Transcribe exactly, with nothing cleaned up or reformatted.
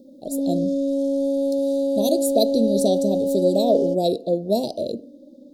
and not expecting yourself to have it figured out right away.